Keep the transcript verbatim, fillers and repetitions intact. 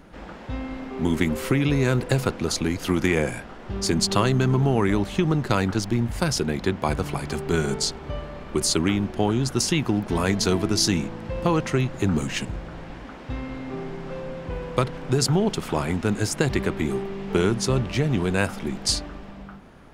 moving freely and effortlessly through the air. Since time immemorial, humankind has been fascinated by the flight of birds. With serene poise, the seagull glides over the sea, poetry in motion. But there's more to flying than aesthetic appeal. Birds are genuine athletes.